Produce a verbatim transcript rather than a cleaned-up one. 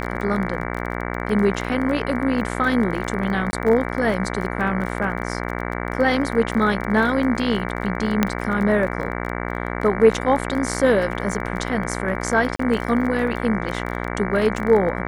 at London, in which Henry agreed finally to renounce all claims to the crown of France, claims which might now indeed be deemed chimerical, but which often served as a pretence for exciting the unwary English to wage war